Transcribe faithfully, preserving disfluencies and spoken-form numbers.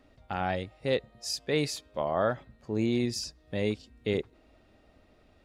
I hit spacebar, please make it